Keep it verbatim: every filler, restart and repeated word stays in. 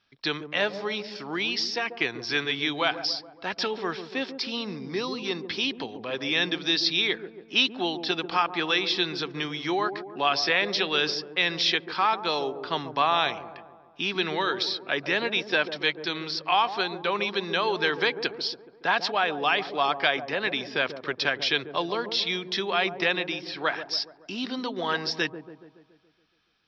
every three seconds in the U S That's over fifteen million people by the end of this year, equal to the populations of New York, Los Angeles, and Chicago combined. Even worse, identity theft victims often don't even know they're victims. That's why LifeLock Identity Theft Protection alerts you to identity threats, even the ones that